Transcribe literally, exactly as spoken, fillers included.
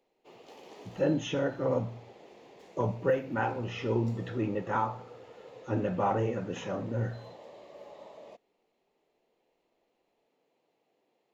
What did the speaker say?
A thin circle of, of bright metal showed between the top and the body of the cylinder.